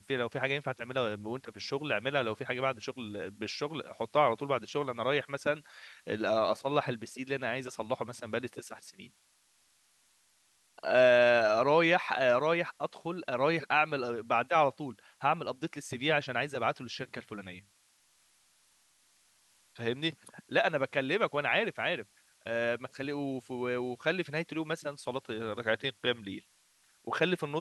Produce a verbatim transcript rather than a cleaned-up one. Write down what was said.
في لو في حاجه ينفع تعملها وانت في الشغل اعملها، لو في حاجه بعد الشغل بالشغل حطها على طول بعد الشغل. انا رايح مثلا ال- اصلح البي سي اللي انا عايز اصلحه مثلا بقالي تسع سنين. آه رايح آه رايح ادخل آه رايح اعمل آه، بعدها على طول هعمل ابديت للسي في عشان عايز ابعته للشركه الفلانيه. فاهمني؟ لا انا بكلمك وانا عارف عارف. آه ما تخلي وف- وخلي في نهايه اليوم مثلا صلاه ركعتين قيام ليل، وخلي في النص